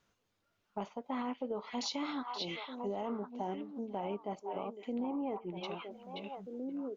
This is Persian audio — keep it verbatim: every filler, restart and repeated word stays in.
وسط حرف دختر چه حقی؟ پدر محترمتون برای دست آب که نمیاد اینجا